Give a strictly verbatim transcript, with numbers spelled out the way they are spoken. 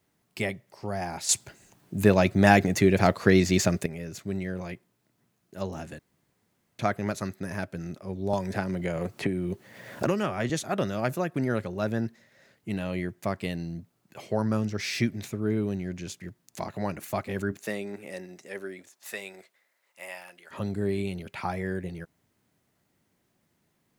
get grasp the like magnitude of how crazy something is when you're like eleven. Talking about something that happened a long time ago to, I don't know. I just, I don't know. I feel like when you're like eleven, you know, your fucking hormones are shooting through and you're just, you're fucking wanting to fuck everything and everything. And you're hungry and you're tired and you're